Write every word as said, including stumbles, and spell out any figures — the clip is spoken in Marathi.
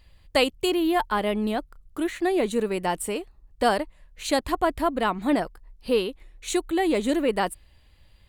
तैत्तिरीय आरण्यक कृष्ण यजुर्वेदाचे तर शथपथ ब्राह्मणक हे शुक्ल यजुर्वेदाचे.